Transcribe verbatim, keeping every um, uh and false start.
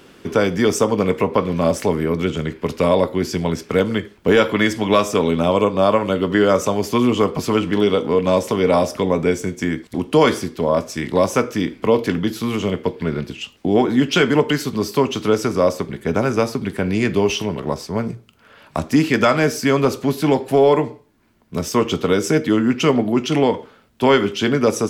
Taj dio samo da ne propadnu naslovi određenih portala koji su imali spremni, pa iako nismo glasovali naravno, naravno nego bio ja samo suzdržan, pa su već bili naslovi raskol na desnici. U toj situaciji glasati protiv ili biti suzdržan je potpuno identično. U, juče je bilo prisutno sto četrdeset zastupnika, jedanaest zastupnika nije došlo na glasovanje, a tih jedanaest je onda spustilo kvorum na sto četrdeset i juče omogućilo toj većini da sa